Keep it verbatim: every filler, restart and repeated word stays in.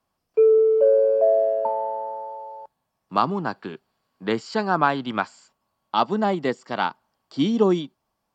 まもなく列車が参ります。危ないですから黄色い